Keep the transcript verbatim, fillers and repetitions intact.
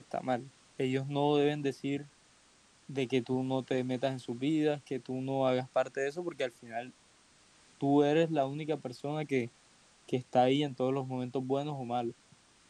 está mal. Ellos no deben decir de que tú no te metas en sus vidas, que tú no hagas parte de eso, porque al final tú eres la única persona que, que está ahí en todos los momentos buenos o malos.